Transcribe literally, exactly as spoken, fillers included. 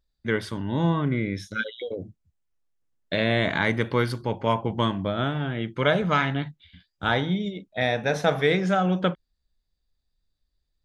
Whindersson Nunes, aí, o- é, aí depois o Popó com o Bambam e por aí vai, né? Aí, é, dessa vez a luta